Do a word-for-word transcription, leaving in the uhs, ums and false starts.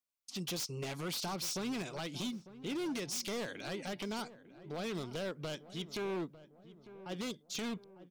and just never stopped slinging it. Like he, he didn't get scared. I, I cannot blame him there, but he threw, I think, two